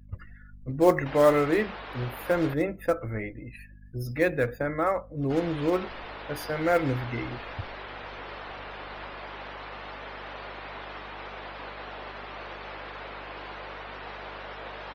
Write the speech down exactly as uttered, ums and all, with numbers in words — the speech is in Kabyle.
Burj Bararid d tamdint taqbaylit, tezga-d ar tama n wunẓul asamar n Bgayet.